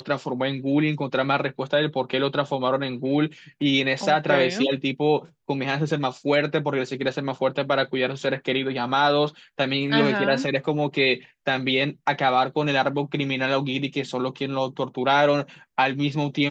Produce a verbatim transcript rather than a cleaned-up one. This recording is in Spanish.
transformó en ghoul y encontrar más respuestas del por qué lo transformaron en ghoul. Y en esa Ok. travesía el tipo comienza a ser más fuerte porque él se quiere hacer más fuerte para cuidar a sus seres queridos y amados. También lo que quiere Ajá. hacer es como que también acabar con el árbol criminal Augiri, que son los quienes lo torturaron. Al mismo tiempo